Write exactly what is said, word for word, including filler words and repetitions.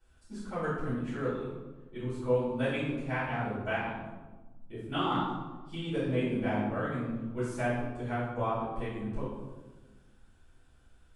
This is covered prematurely. It was called letting the cat out of the bag. If not, he that made the bad bargain was said to have bought the pig in the poke.